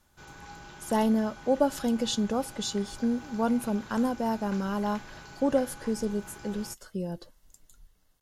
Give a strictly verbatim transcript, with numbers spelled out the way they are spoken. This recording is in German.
Seine "Oberfränkischen Dorfgeschichten" wurden vom Annaberger Maler Rudolf Köselitz illustriert.